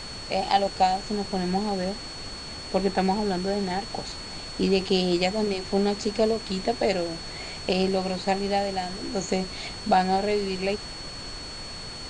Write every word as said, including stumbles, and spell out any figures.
eh, alocada si nos ponemos a ver, porque estamos hablando de Narcos y de que ella también fue una chica loquita, pero eh, logró salir adelante. Entonces van a revivir la